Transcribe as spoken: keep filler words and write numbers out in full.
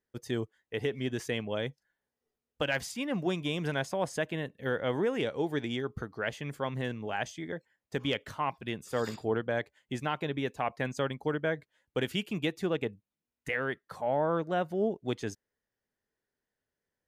too. It hit me the same way. But I've seen him win games, and I saw a second or a really a over the year progression from him last year to be a competent starting quarterback. He's not going to be a top ten starting quarterback, but if he can get to like a Derek Carr level, which is